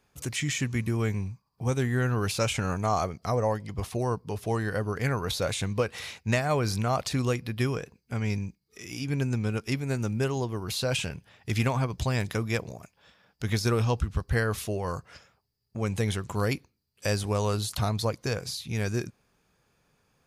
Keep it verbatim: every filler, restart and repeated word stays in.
that you should be doing, whether you're in a recession or not. I would argue before before you're ever in a recession, but now is not too late to do it. I mean, even in the middle, even in the middle of a recession, if you don't have a plan, go get one, because it'll help you prepare for when things are great, as well as times like this. You know, the,